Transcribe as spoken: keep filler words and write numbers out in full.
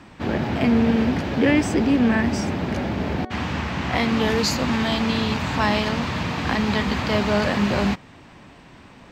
And there is a Dimas, and there is so many files under the table and on